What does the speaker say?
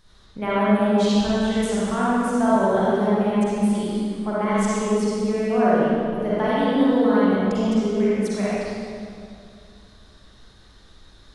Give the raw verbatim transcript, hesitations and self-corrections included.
Now and then she conjured some harmless bubble of a young man's conceit, or masked his superiority with a biting little line of daintily written script.